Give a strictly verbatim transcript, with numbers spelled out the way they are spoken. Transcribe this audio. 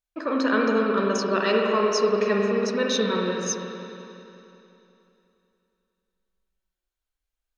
Ich denke unter anderem an das Übereinkommen zur Bekämpfung des Menschenhandels.